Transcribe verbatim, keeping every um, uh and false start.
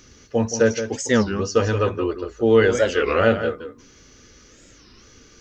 vírgula sete por cento da sua renda bruta. Foi exagerado?